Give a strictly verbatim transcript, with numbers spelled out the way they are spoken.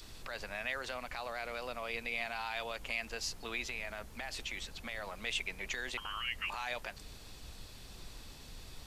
Present in Arizona, Colorado, Illinois, Indiana, Iowa, Kansas, Louisiana, Massachusetts, Maryland, Michigan, New Jersey, Ohio, Pennsylvania.